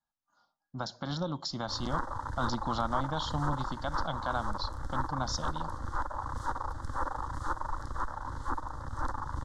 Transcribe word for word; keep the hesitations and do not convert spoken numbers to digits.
Després de l'oxidació, els icosanoides són modificats encara més, fent una sèrie.